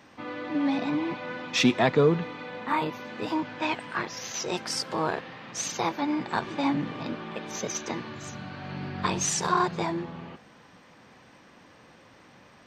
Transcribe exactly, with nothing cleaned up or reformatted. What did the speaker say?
Men. She echoed. I think there are six or seven of them in existence. I saw them.